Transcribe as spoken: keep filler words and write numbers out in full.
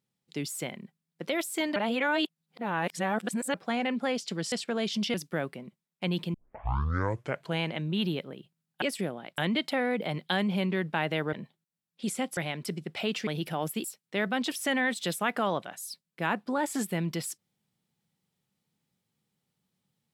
through sin. But there's sin that I hate our business a plan in place to resist relationships broken, and he can that plan immediately. Israelites, undeterred and unhindered by their sin. He sets for him to be the patriarch he calls these. They're a bunch of sinners just like all of us. God blesses them despite